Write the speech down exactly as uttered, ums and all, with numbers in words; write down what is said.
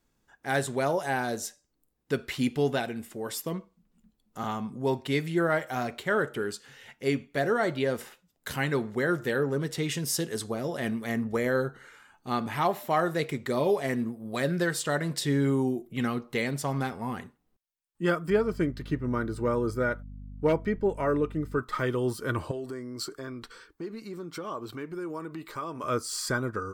as well as the people that enforce them, um, will give your uh, characters a better idea of kind of where their limitations sit as well, and and where um, how far they could go, and when they're starting to, you know, dance on that line. Yeah, the other thing to keep in mind as well is that while people are looking for titles and holdings and maybe even jobs, maybe they want to become a senator